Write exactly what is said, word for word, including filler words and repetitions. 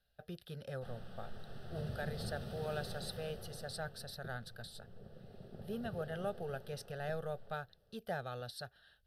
pitkin Eurooppaa. Unkarissa, Puolassa, Sveitsissä, Saksassa, Ranskassa. Viime vuoden lopulla keskellä Eurooppaa, Itävallassa,